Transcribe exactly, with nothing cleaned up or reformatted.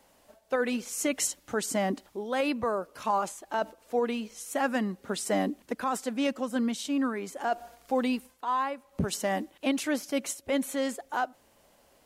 thirty-six percent. Labor costs up forty-seven percent. The cost of vehicles and machineries up forty-five percent. Interest expenses up